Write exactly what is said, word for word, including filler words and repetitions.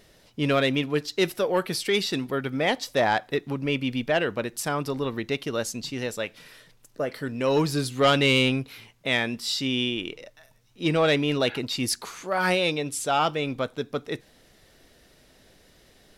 You know what I mean? Which, if the orchestration were to match that, it would maybe be better, but it sounds a little ridiculous. And she has like, like her nose is running and she, you know what I mean? Like, and she's crying and sobbing, but the, but it,